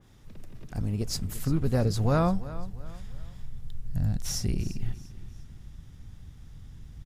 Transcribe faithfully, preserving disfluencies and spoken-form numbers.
I'm going to get some food with that as well. Uh, let's see.